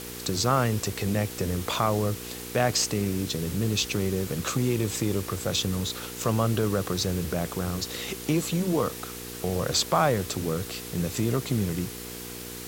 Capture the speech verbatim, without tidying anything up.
It's designed to connect and empower backstage and administrative and creative theater professionals from underrepresented backgrounds. If you work or aspire to work in the theater community,